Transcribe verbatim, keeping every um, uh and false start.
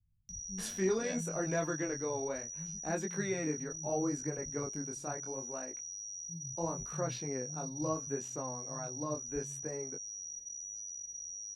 These feelings are never going to go away. As a creative, you're always going to go through the cycle of like, oh, I'm crushing it. I love this song, or I love this thing.